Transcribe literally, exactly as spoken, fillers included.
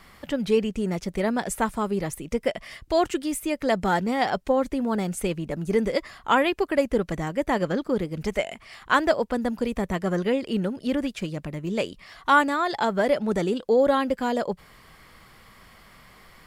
மற்றும் ஜேடிடி நட்சத்திரம் சஃபாவி ரசீட்டுக்கு போர்ச்சுகீசிய கிளப்பான போர்டிமோனென்சேவிடம் இருந்து அழைப்பு கிடைத்திருப்பதாக தகவல் கூறுகின்றது. அந்த ஒப்பந்தம் குறித்த தகவல்கள் இன்னும் இறுதி செய்யப்படவில்லை. ஆனால் அவர் முதலில் ஓராண்டு கால